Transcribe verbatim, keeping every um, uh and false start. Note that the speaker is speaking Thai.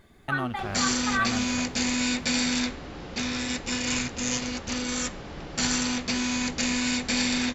แน่นอนครับแน่นอนครับ